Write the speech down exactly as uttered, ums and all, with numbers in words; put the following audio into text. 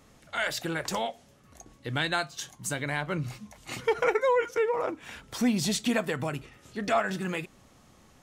Escalator. It might not. It's not gonna happen. I don't know what to say. Hold on. Please, just get up there, buddy. Your daughter's gonna make it.